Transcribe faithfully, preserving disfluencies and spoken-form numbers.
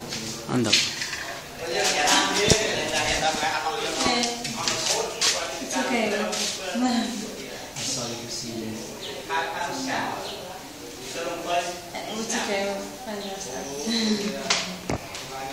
Mantap. It's okay. It's okay.